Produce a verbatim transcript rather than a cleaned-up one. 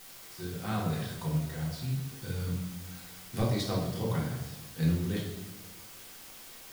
de aanlegcommunicatie. Uh, wat is dan betrokkenheid? En hoe ligt